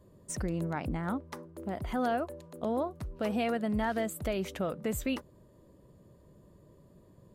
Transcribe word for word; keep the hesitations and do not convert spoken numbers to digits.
screen right now. But hello, all. We're here with another Stage Talk this week.